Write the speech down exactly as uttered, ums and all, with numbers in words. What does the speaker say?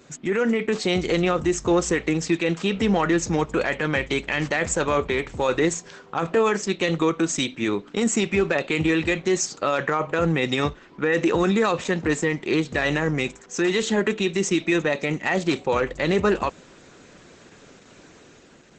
You don't need to change any of these core settings. You can keep the modules mode to automatic, and that's about it for this. Afterwards we can go to C P U. In C P U backend you'll get this uh, drop down menu where the only option present is dynamic. So you just have to keep the C P U backend as default, enable op